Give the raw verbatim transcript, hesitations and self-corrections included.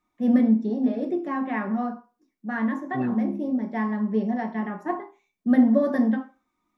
thì mình chỉ để ý tới cao trào thôi, và nó sẽ tác động đến khi mà Trà làm việc hay là Trà đọc sách á, mình vô tình trong